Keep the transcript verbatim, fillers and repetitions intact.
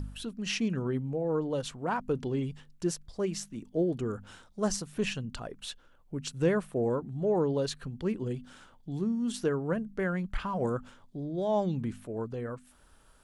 of machinery more or less rapidly displace the older, less efficient types, which therefore, more or less completely, lose their rent-bearing power long before they are